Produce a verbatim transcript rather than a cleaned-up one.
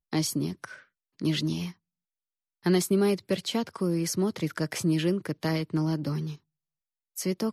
а снег нежнее. Она снимает перчатку и смотрит, как снежинка тает на ладони. Цветок